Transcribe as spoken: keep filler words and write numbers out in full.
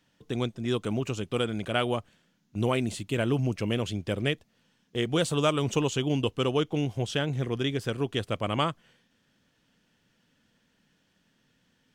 Tengo entendido que en muchos sectores de Nicaragua no hay ni siquiera luz, mucho menos internet. Eh, voy a saludarle un solo segundo, pero voy con José Ángel Rodríguez Cerruqui hasta Panamá.